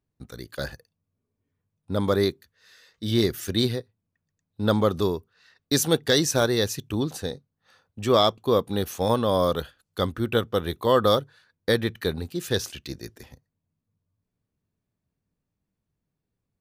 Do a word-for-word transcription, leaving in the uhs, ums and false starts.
طریقہ ہے۔ نمبر ایک، یہ فری ہے۔ نمبر دو، اس میں کئی سارے ایسے ٹولز ہیں جو آپ کو اپنے فون اور کمپیوٹر پر ریکارڈ اور ایڈٹ کرنے کی فیسلٹی دیتے ہیں۔